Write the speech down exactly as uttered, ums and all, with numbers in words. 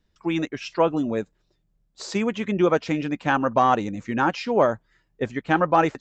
screen that you're struggling with, see what you can do about changing the camera body. And if you're not sure, if your camera body